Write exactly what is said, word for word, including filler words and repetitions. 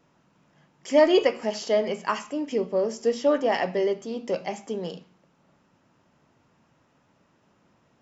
clearly the question is asking pupils to show their ability to estimate